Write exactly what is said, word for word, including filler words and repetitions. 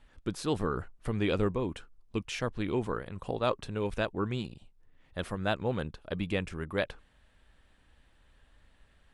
But Silver, from the other boat, looked sharply over and called out to know if that were me, and from that moment I began to regret.